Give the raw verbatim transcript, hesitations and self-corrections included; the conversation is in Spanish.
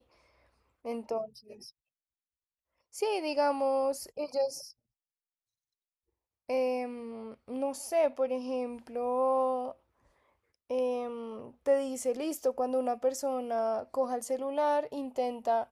Entonces, sí, digamos, ellos, em, no sé, por ejemplo, em, te dice, listo, cuando una persona coja el celular, intenta